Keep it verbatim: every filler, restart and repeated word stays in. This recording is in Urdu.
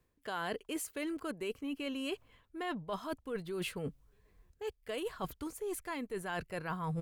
کار اس فلم کو دیکھنے کے لیے میں بہت پرجوش ہوں! میں کئی ہفتوں سے اس کا انتظار کر رہا ہوں۔